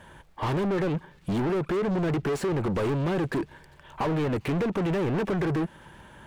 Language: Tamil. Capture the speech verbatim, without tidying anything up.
ஆனா மேடம், இவ்வளவு பேர் முன்னாடி பேச எனக்கு பயமா இருக்கு. அவங்க என்ன கிண்டல் பண்ணினா என்ன பண்றது?